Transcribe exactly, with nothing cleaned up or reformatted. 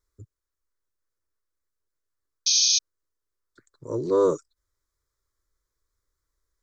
Valla